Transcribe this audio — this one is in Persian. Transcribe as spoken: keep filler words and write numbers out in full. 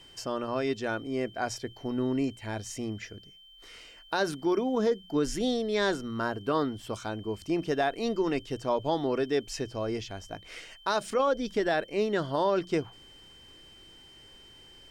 رسانه‌های جمعی عصر کنونی ترسیم شده. از گروه گزینی از مردان سخن گفتیم که در این گونه کتاب‌ها مورد ستایش هستند. افرادی که در عین حال که